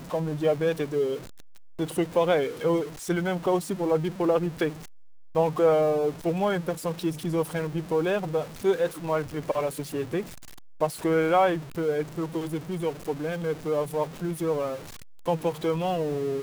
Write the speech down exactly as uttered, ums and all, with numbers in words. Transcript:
comme le diabète et de, de trucs pareils. Et c'est le même cas aussi pour la bipolarité. Donc euh, pour moi, une personne qui est schizophrène ou bipolaire ben, peut être mal vue par la société. Parce que là, elle peut, elle peut causer plusieurs problèmes, elle peut avoir plusieurs euh, comportements ou